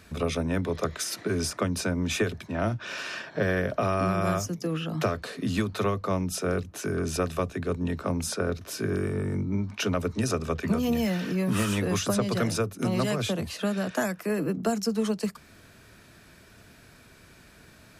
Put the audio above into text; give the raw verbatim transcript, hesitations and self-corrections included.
wrażenie, bo tak z, z końcem sierpnia. A no bardzo dużo. Tak, jutro koncert, za dwa tygodnie koncert, czy nawet nie za dwa tygodnie. Nie, nie, już nie, nie Głuszyca, potem za... No właśnie. Środa, tak, bardzo dużo tych